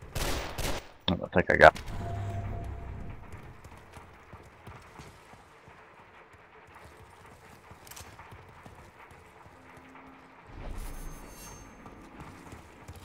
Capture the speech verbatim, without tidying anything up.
I don't think I got.